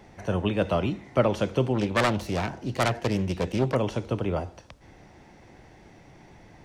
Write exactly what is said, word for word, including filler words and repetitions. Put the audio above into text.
Caràcter obligatori per al sector públic valencià i caràcter indicatiu per al sector privat.